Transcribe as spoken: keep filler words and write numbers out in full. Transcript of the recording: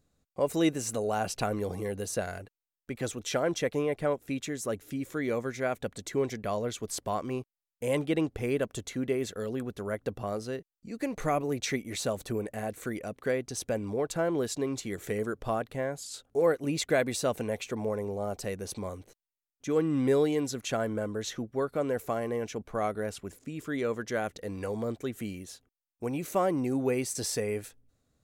Hopefully this is the last time you'll hear this ad, because with Chime checking account features like fee-free overdraft up to two hundred dollars with SpotMe and getting paid up to two days early with direct deposit, you can probably treat yourself to an ad-free upgrade to spend more time listening to your favorite podcasts, or at least grab yourself an extra morning latte this month. Join millions of Chime members who work on their financial progress with fee-free overdraft and no monthly fees. When you find new ways to save,